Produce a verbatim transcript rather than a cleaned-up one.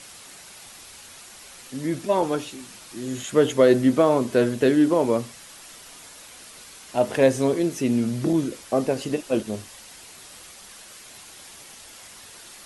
Lupin, moi, je, je sais pas, tu parlais de Lupin. T'as vu, t'as vu Lupin, bah? Après la saison un, c'est une bouse intersidérale, quoi.